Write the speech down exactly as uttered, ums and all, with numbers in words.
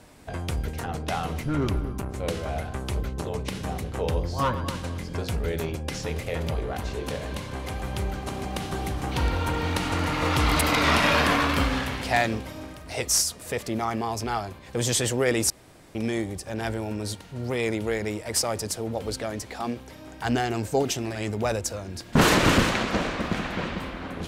uh, the countdown Two. for, uh, for launching down the course. One. So it doesn't really sink in what you're actually doing. Ken hits fifty-nine miles an hour. It was just this really mood, and everyone was really, really excited to what was going to come. And then, unfortunately, the weather turned.